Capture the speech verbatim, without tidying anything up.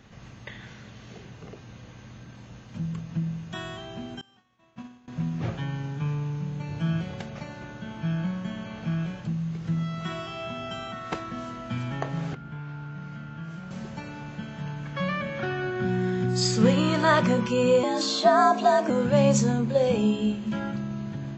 Sweet like a kiss, sharp like a razor blade.